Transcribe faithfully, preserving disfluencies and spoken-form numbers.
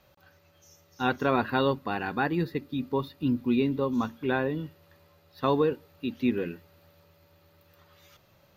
Ha trabajado para varios equipos incluyendo McLaren, Sauber y Tyrrell.